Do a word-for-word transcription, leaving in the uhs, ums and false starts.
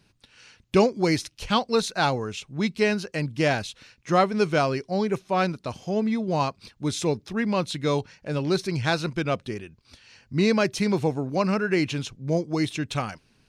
Don't waste countless hours, weekends, and gas driving the Valley only to find that the home you want was sold three months ago and the listing hasn't been updated. Me and my team of over one hundred agents won't waste your time.